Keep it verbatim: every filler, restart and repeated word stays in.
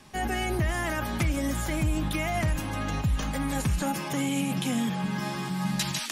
Every night I feel it sinking, and I stop thinking.